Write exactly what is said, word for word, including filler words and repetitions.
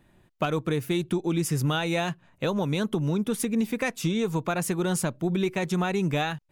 Para o prefeito Ulisses Maia, é um momento muito significativo para a segurança pública de Maringá.